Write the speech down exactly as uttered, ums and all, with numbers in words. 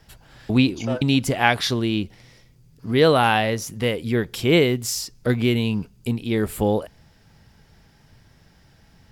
We, sure. we need to actually realize that your kids are getting an earful.